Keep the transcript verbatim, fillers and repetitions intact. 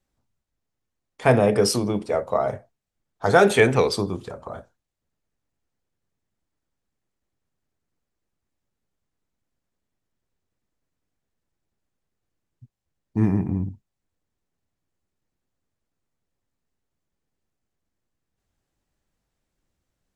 看哪一个速度比较快，好像拳头速度比较快。嗯嗯嗯，